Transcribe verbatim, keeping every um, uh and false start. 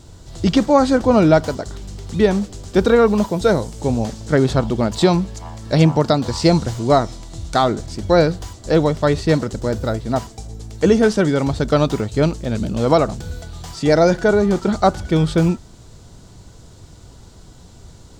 ¿Y qué puedo hacer con el lag attack? Bien, te traigo algunos consejos, como revisar tu conexión. Es importante siempre jugar cable, si puedes, el Wi-Fi siempre te puede traicionar. Elige el servidor más cercano a tu región en el menú de Valorant. Cierra descargas y otras apps que usen